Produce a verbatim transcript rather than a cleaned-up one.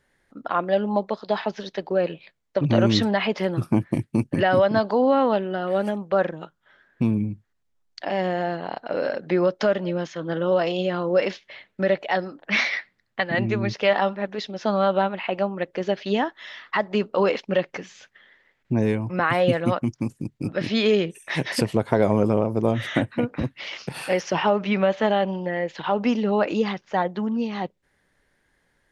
عامله له المطبخ ده حظر تجوال. انت ما مم. تقربش من ناحيه هنا، لا وانا جوه ولا وانا بره. مم. آه بيوترني مثلا، اللي هو ايه، هو واقف مرك أم انا عندي مم. مشكله، انا ما بحبش مثلا وانا بعمل حاجه ومركزه فيها حد يبقى واقف مركز ايوه. معايا، اللي هو بقى في ايه. شوف لك حاجة اعملها بقى بدل. صحابي مثلا، صحابي اللي هو ايه، هتساعدوني،